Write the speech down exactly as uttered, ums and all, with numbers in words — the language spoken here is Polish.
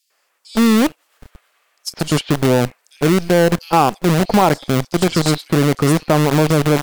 I co to jeszcze było? Reader, a, bookmarki, to też jest, z których nie korzystam, można zrobić